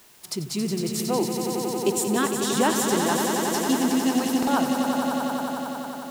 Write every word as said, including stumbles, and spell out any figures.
To do the mitzvot, it's not just enough to even do them with love.